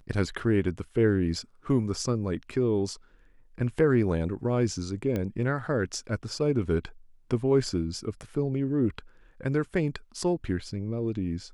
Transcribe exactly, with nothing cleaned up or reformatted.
It has created the fairies, whom the sunlight kills, and fairyland rises again in our hearts at the sight of it, the voices of the filmy root, and their faint, soul-piercing melodies.